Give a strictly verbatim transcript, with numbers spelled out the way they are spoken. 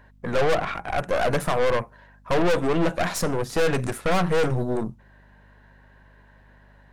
اللي هو ابدا ادافع ورا. هو بيقول لك احسن وسيله للدفاع هي الهجوم.